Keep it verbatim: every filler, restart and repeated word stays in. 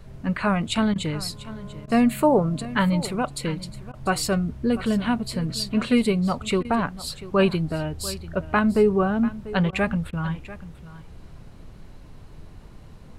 and current challenges. They're informed and interrupted by some local inhabitants, including nocturnal bats, wading birds, a bamboo worm and a dragonfly.